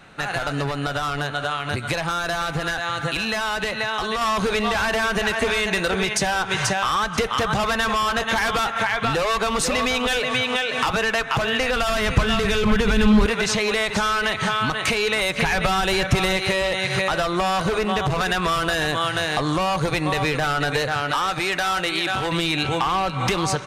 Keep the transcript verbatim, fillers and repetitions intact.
കടന്നു വന്നതാണ്. വിഗ്രഹാരാധന ഇല്ലാതെ അല്ലാഹുവിന്റെ ആരാധനയ്ക്ക് വേണ്ടി നിർമ്മിച്ച ആദ്യത്തെ ഭവനമാണ് കഅബ. ലോക മുസ്ലിമീങ്ങൾ അവരുടെ പള്ളികളായ പള്ളികൾ മുഴുവനും ഒരു ദിശയിലേക്കാണ്, മക്കയിലെ കഅബാലയത്തിലേക്ക്. അത് അല്ലാഹുവിന്റെ ഭവനമാണ്, അല്ലാഹുവിന്റെ വീടാണത്. ആ വീടാണ് ഈ ഭൂമിയിൽ ആദ്യം